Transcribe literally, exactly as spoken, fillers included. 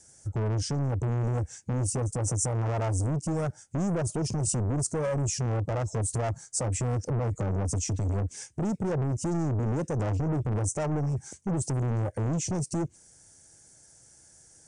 Такое решение приняли Министерство социального развития и Восточно-Сибирское речное пароходство, сообщает Байкал двадцать четыре. При приобретении билета должны быть предоставлены удостоверения личности,